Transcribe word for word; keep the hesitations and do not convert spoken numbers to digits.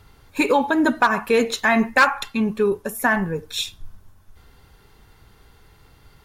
He opened the package and tucked into a sandwich.